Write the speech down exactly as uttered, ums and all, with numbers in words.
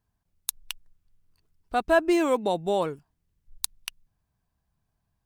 Papa bi robɔ ball.